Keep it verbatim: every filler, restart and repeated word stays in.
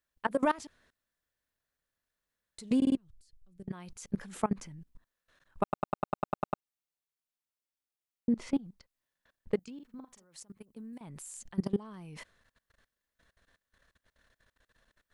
at the rat to leave of the night and confront him. Faint, the deep mutter of something immense and alive.